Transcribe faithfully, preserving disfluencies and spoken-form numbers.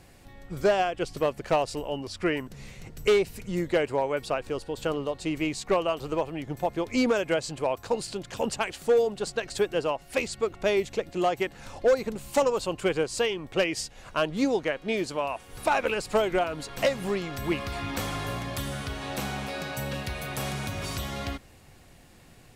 there just above the castle on the screen. If you go to our website, field sports channel dot t v, scroll down to the bottom, you can pop your email address into our constant contact form. Just next to it there's our Facebook page, click to like it, or you can follow us on Twitter, same place, and you will get news of our fabulous programmes every week.